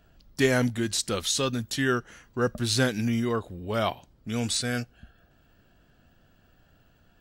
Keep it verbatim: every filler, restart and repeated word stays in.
Damn good stuff. Southern Tier representing New York well. You know what I'm saying?